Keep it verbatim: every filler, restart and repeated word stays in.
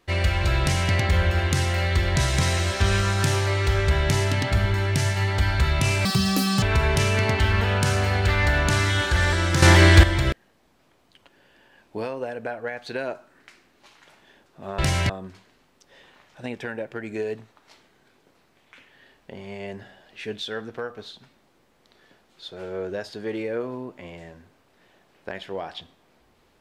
Well, that about wraps it up. Um, I think it turned out pretty good, and should serve the purpose. So that's the video, and thanks for watching.